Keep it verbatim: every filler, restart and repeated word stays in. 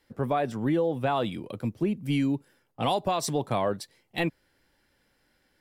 It provides real value, a complete view on all possible cards, and